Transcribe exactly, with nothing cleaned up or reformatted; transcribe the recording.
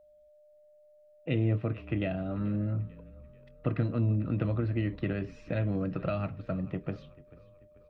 Eh, porque quería, mm, porque un, un- un tema curioso que yo quiero es en algún momento trabajar justamente, pues,